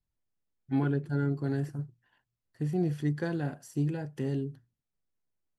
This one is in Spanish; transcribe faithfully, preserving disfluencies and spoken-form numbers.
molestaron con eso. ¿Qué significa la sigla T E L?